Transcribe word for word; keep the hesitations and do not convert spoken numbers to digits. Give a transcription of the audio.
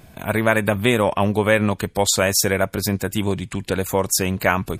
arrivare davvero a un governo che possa essere rappresentativo di tutte le forze in campo.